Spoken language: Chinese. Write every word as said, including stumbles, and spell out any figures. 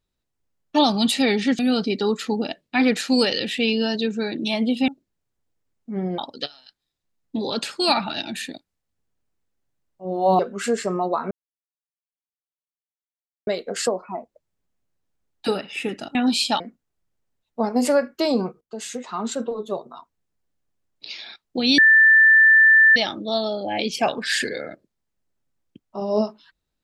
她老公确实是肉体都出轨，而且出轨的是一个就是年纪非常嗯，老的模特儿，好像是。我也不是什么完美的受害人。对，是的，非常小。哇，那这个电影的时长是多久呢？我一两个来小时。哦，